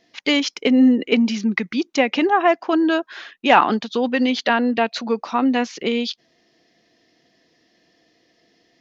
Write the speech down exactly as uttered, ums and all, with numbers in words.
beschäftigt in in diesem Gebiet der Kinderheilkunde. Ja, und so bin ich dann dazu gekommen, dass ich